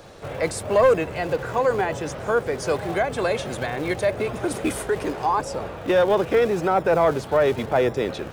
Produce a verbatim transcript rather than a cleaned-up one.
exploded, and the color match is perfect. So congratulations, man. Your technique must be freaking awesome. Yeah, well, the candy's not that hard to spray if you pay attention.